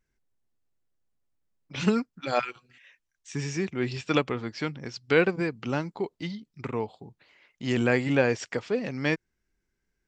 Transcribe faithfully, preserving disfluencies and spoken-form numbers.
La sí, sí, sí, lo dijiste a la perfección. Es verde, blanco y rojo. Y el águila es café en medio.